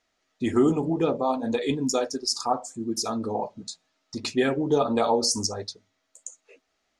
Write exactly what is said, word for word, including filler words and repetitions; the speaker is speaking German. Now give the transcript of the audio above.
Die Höhenruder waren an der Innenseite des Tragflügels angeordnet, die Querruder an der Außenseite.